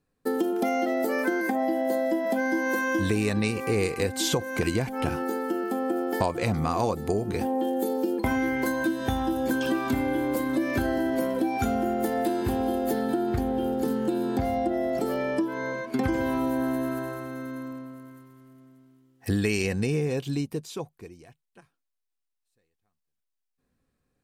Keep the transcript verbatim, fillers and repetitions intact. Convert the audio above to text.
Leni är ett sockerhjärta av Emma Adbåge. Leni är ett litet sockerhjärta.